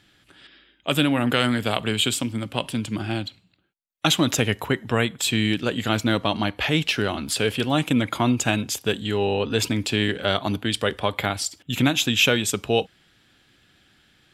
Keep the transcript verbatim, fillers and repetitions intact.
I don't know where I'm going with that, but it was just something that popped into my head. I just want to take a quick break to let you guys know about my Patreon. So if you're liking the content that you're listening to uh, on the Booze Break podcast, you can actually show your support